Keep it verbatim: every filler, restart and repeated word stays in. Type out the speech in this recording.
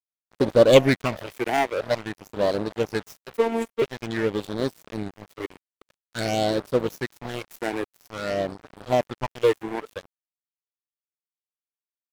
I think that every country should have a melody festival, and because it's it's almost bigger than Eurovision is in, in Sweden. Uh, it's over six weeks, and it's um, half the population would sing.